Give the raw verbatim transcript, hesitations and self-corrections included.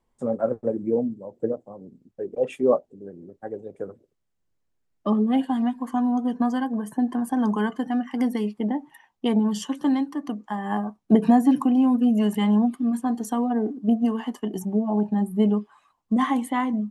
مثلا اغلب اليوم او كده، فما يبقاش في وقت لحاجه زي كده. والله فاهماك وفاهمة وجهة نظرك، بس انت مثلا لو جربت تعمل حاجة زي كده، يعني مش شرط ان انت تبقى بتنزل كل يوم فيديوز، يعني ممكن مثلا تصور فيديو واحد في الاسبوع وتنزله. ده هيساعد